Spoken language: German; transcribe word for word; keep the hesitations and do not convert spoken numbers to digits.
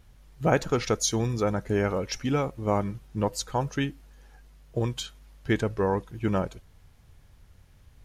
Weitere Stationen seiner Karriere als Spieler waren Notts County und Peterborough United.